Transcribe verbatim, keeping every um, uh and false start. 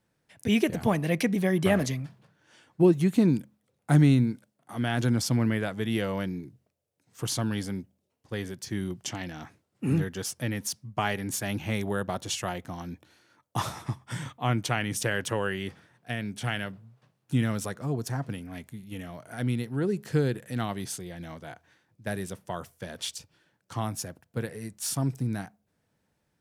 But you get yeah. the point that it could be very damaging. Right. Well, you can, I mean, imagine if someone made that video and for some reason plays it to China. Mm-hmm. They're just, and it's Biden saying, hey, we're about to strike on, on Chinese territory, and China, you know, is like, oh, what's happening? Like, you know, I mean, it really could. And obviously I know that that is a far-fetched concept, but it's something that